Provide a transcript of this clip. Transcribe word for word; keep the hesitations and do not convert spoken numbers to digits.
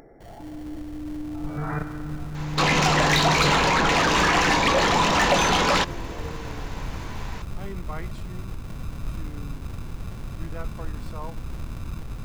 I invite you to do that for yourself.